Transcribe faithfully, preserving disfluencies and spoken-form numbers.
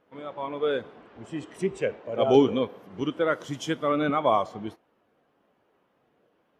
Dámy a pánové, musíš křičet. A bohu, no, budu teda křičet, ale ne na vás. Aby...